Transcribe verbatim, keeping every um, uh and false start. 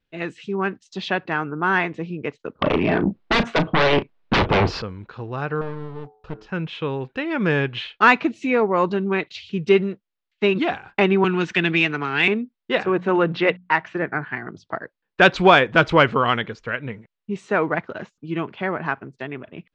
is he wants to shut down the mine so he can get to the palladium. That's the point. There's some collateral potential damage. I could see a world in which he didn't think yeah. anyone was going to be in the mine. Yeah. So it's a legit accident on Hiram's part. That's why that's why Veronica's threatening. He's so reckless. You don't care what happens to anybody.